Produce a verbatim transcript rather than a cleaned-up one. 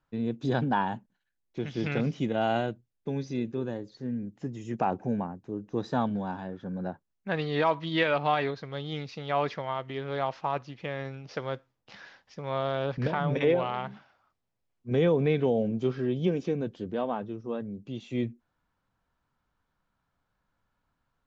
也比较难，就是整体的东西都得是你自己去把控嘛，就是做项目啊还是什么的。那你要毕业的话，有什么硬性要求吗？比如说要发几篇什么什么没刊没有物啊？没有那种就是硬性的指标吧，就是说你必须